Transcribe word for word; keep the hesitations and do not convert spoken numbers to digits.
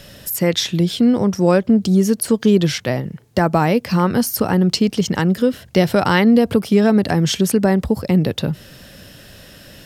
Zelt schlichen und wollten diese zur Rede stellen. Dabei kam es zu einem tätlichen Angriff, der für einen der Blockierer mit einem Schlüsselbeinbruch endete.